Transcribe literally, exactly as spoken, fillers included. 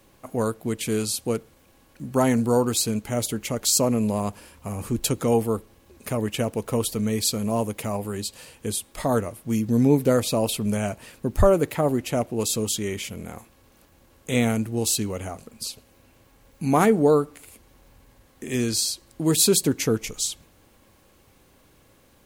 work, which is what Brian Broderson, Pastor Chuck's son-in-law, uh, who took over Calvary Chapel, Costa Mesa, and all the Calvaries, is part of. We removed ourselves from that. We're part of the Calvary Chapel Association now, and we'll see what happens. My work is, we're sister churches.